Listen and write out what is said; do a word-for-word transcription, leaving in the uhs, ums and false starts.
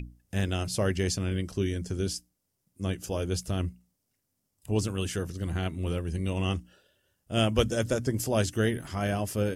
And uh, sorry, Jason, I didn't clue you into this Nightfly this time. I wasn't really sure if it was going to happen with everything going on. Uh, but that, that thing flies great, high alpha.